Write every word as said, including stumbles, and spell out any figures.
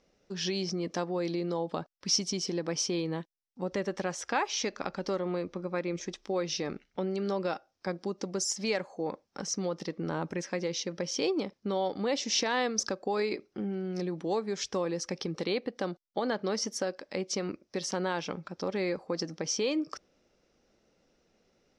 жизни того или иного посетителя бассейна. Вот этот рассказчик, о котором мы поговорим чуть позже, он немного как будто бы сверху смотрит на происходящее в бассейне, но мы ощущаем, с какой м, любовью, что ли, с каким трепетом он относится к этим персонажам, которые ходят в бассейн.